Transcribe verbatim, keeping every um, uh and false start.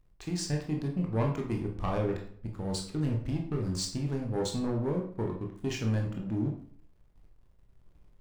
T said he didn't want to be a pirate because killing people and stealing was no work for a good fisherman to do.